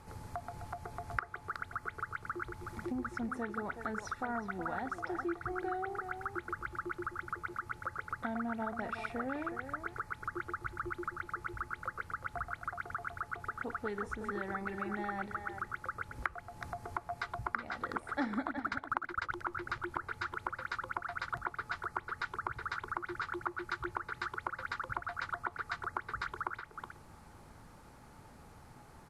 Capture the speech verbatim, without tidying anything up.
I think this one says as far west as you can go. I'm not all that sure. Hopefully this is it or I'm gonna be mad. Yeah, it is.